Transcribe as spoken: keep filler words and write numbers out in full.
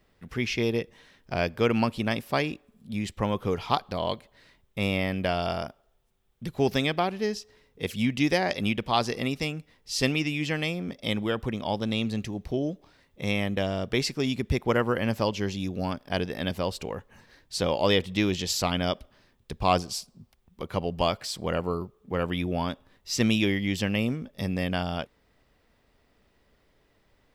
appreciate it. Uh, go to Monkey Knife Fight, use promo code HOTDOG, and uh, the cool thing about it is, if you do that and you deposit anything, send me the username, and we're putting all the names into a pool. And uh, basically, you could pick whatever N F L jersey you want out of the N F L store. So all you have to do is just sign up, deposit a couple bucks, whatever whatever you want. Send me your username, and then uh,